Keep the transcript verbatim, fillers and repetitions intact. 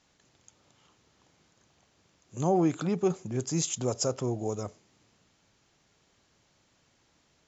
новые клипы две тысячи двадцатого года